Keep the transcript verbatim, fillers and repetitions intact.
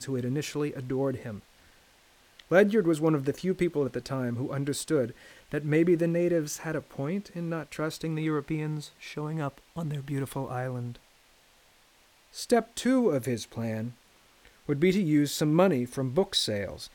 who had initially adored him. Ledyard was one of the few people at the time who understood that maybe the natives had a point in not trusting the Europeans showing up on their beautiful island. Step two of his plan would be to use some money from book sales